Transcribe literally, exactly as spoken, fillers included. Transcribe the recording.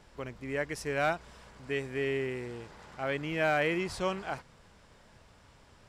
Conectividad que se da desde Avenida Edison hasta